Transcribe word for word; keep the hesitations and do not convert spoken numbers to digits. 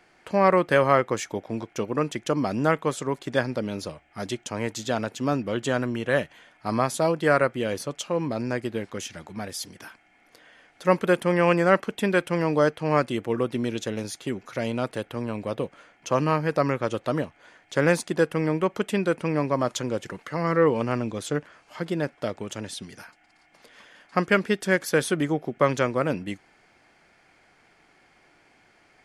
통화로 대화할 것이고 궁극적으로는 직접 만날 것으로 기대한다면서 아직 정해지지 않았지만 멀지 않은 미래에 아마 사우디아라비아에서 처음 만나게 될 것이라고 말했습니다. 트럼프 대통령은 이날 푸틴 대통령과의 통화 뒤 볼로디미르 젤렌스키 우크라이나 대통령과도 전화회담을 가졌다며 젤렌스키 대통령도 푸틴 대통령과 마찬가지로 평화를 원하는 것을 확인했다고 전했습니다. 한편 피트 헥세스 미국 국방장관은 미